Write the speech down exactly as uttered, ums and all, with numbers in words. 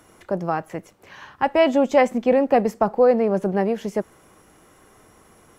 двадцать. Опять же, участники рынка обеспокоены и возобновившейся